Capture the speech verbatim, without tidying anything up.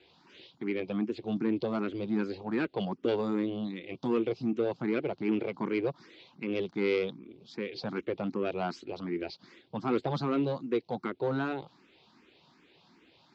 Evidentemente se cumplen todas las medidas de seguridad, como todo en, en todo el recinto ferial, pero aquí hay un recorrido en el que se, se respetan todas las, las medidas. Gonzalo, estamos hablando de Coca-Cola.